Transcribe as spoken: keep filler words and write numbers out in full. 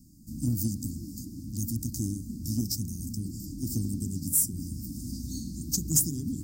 in vita, la vita che Dio ci ha dato e che è una benedizione. Ci apposteremo